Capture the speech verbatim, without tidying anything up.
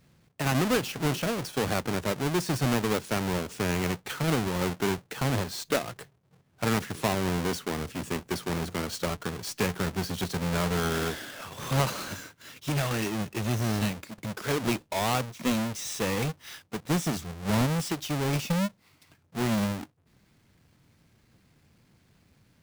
And I remember when Charlottesville happened, I thought, well, this is another ephemeral thing, and it kind of was, but it kind of has stuck. I don't know if you're following this one, if you think this one is going to stuck or stick, or if this is just another... Well, you know, it, it, this is an incredibly odd thing to say, but this is one situation where you